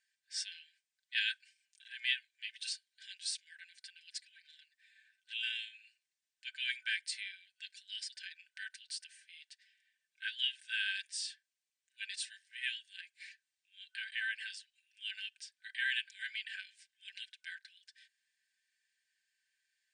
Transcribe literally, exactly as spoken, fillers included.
So, yeah, I mean, maybe just I'm just smart enough to know what's going on. Um, but going back to the Colossal Titan, Bertholdt's defeat, I love that when it's revealed, like, Eren has one-upped, or Eren and Armin have one-upped Bertholdt.